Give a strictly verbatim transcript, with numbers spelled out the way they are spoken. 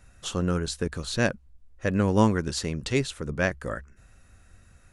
Also noticed that Cosette had no longer the same taste for the back garden.